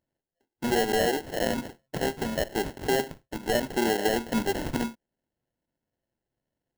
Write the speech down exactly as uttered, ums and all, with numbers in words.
to the right and has the message clip, then to the right and the